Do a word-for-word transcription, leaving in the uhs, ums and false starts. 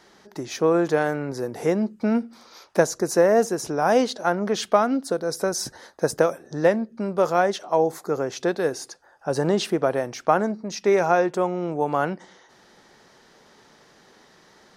Die Schultern sind hinten. Das Gesäß ist leicht angespannt, sodass das, dass der Lendenbereich aufgerichtet ist. Also nicht wie bei der entspannenden Stehhaltung, wo man